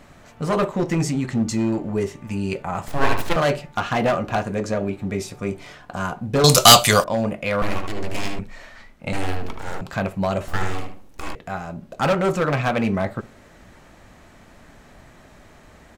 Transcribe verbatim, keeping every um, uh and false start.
There's a lot of cool things that you can do with the uh, fort. It's kind of like a hideout in Path of Exile, where you can basically uh, build up your own area in the game and um, kind of modify it. Uh, I don't know if they're going to have any micro